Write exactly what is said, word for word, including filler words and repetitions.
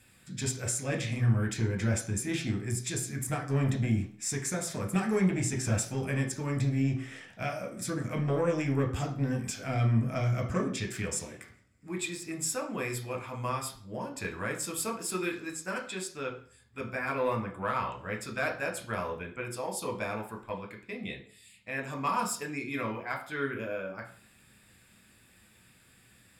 just a sledgehammer to address this issue, it's just, it's not going to be successful. It's not going to be successful, and it's going to be uh, sort of a morally repugnant um, uh, approach, it feels like. Which is in some ways what Hamas wanted, right? So some, so there, it's not just the the battle on the ground, right? So that that's relevant, but it's also a battle for public opinion. And Hamas, in the you know after uh,